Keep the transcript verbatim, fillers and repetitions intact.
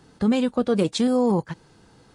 止めることで中央を